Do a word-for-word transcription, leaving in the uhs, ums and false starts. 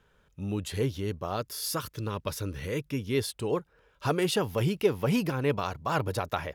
مجھے یہ بات سخت ناپسند ہے کہ یہ اسٹور ہمیشہ وہی کے وہی گانے بار بار بجاتا ہے۔